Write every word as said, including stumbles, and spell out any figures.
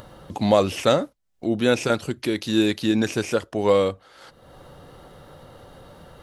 malsain, ou bien c'est un truc qui est, qui est nécessaire pour, euh,